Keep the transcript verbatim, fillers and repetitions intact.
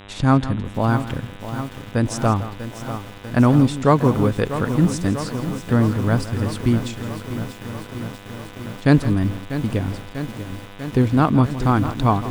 shouted with laughter, then stopped, and only struggled with it for instants during the rest of his speech. "Gentlemen," he gasped, "there's not much time to talk.